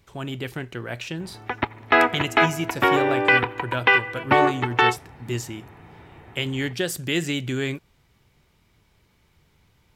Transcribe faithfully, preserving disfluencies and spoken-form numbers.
twenty different directions, and it's easy to feel like you're productive, but really you're just busy. And you're just busy doing